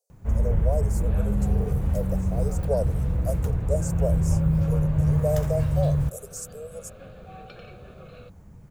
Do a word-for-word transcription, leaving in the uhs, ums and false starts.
And a wide assortment of jewelry of the highest quality at the best price. Go to Blue Nile dot com and experience